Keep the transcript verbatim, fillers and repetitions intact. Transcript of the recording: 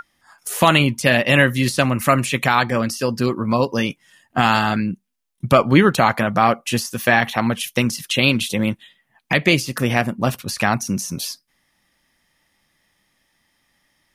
funny to interview someone from Chicago and still do it remotely. Um, but we were talking about just the fact how much things have changed. I mean, I basically haven't left Wisconsin since